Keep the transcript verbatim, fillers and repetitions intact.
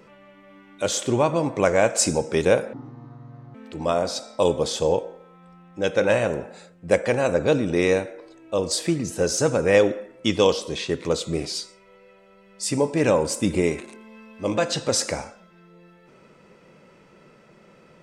Es trobaven plegats Simó Pere, Tomàs el Bessó, Natanael de Canà de Galilea, els fills de Zebedeu i dos deixebles més. Simó Pere els digué: «Me'n vaig a pescar».